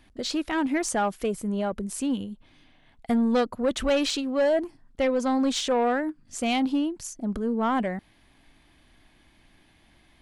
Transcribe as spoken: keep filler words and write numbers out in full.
but she found herself facing the open sea, and look which way she would, there was only shore, sand heaps, and blue water.